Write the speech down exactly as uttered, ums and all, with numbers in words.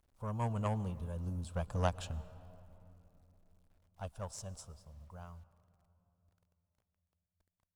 For a moment only did I lose recollection. I fell senseless on the ground.